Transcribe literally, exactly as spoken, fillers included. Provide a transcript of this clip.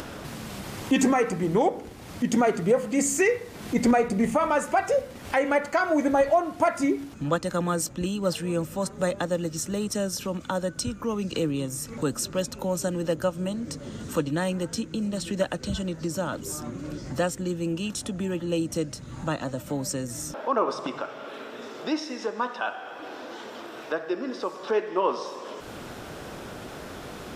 It might be N U P, it might be F D C, it might be Farmers Party. I might come with my own party. Mbatekama's plea was reinforced by other legislators from other tea-growing areas who expressed concern with the government for denying the tea industry the attention it deserves, thus leaving it to be regulated by other forces. Honourable Speaker, this is a matter that the Minister of Trade knows